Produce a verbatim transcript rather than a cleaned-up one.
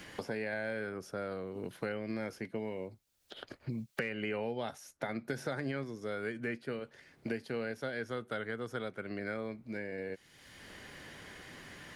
O sea, ya, o sea, fue una así como peleó bastantes años, o sea, de, de hecho, de hecho esa esa tarjeta se la terminé de